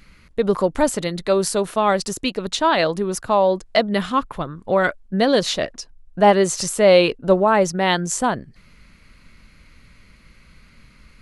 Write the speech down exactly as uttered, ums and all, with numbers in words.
Biblical precedent goes so far as to speak of a child who was called Ebne Hakwam, or Melishit, that is to say, the wise man's son.